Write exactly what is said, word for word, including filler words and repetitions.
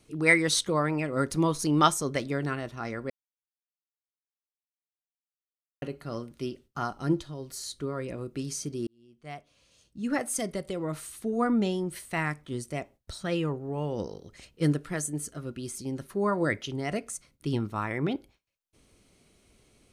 where you're storing it, or it's mostly muscle, that you're not at higher risk. The uh, untold story of obesity, that you had said that there were four main factors that play a role in the presence of obesity, and the four were genetics, the environment,